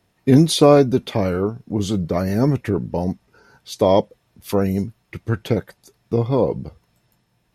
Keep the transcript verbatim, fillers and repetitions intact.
Inside the tire was a diameter bump stop frame to protect the hub.